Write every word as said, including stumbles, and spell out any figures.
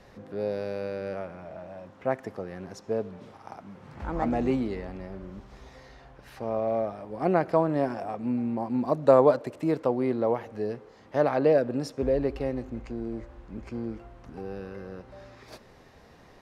براكتيكال يعني اسباب عملية, عملية يعني. ف وانا كوني مقضى وقت كتير طويل لوحدي، هالعلاقة بالنسبة لي كانت مثل مثل